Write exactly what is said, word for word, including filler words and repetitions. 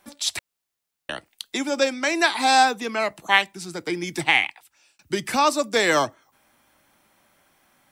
even though they may not have the amount of practices that they need to have because of their